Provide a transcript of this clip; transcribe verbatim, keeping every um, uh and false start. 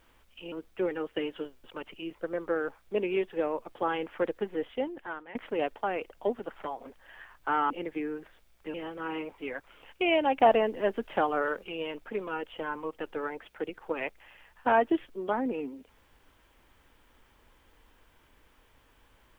you know, during those days was much easier. I remember many years ago applying for the position. Um, actually, I applied over the phone, um, interviews, and I here, and I got in as a teller, and pretty much uh, moved up the ranks pretty quick. Uh, just learning.